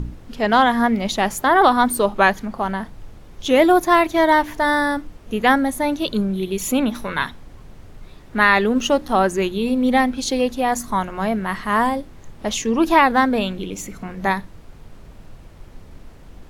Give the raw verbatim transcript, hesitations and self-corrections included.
کنار هم نشستن و با هم صحبت میکنن. جلوتر که رفتم دیدم مثل اینکه انگلیسی میخونن. معلوم شد تازگی میرن پیش یکی از خانمای محل و شروع کردن به انگلیسی خوندن.